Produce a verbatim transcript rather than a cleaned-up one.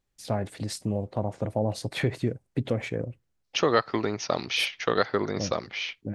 İsrail, Filistin o tarafları falan satıyor ediyor. Bir ton şey var. Çok akıllı insanmış. Çok akıllı Evet. insanmış.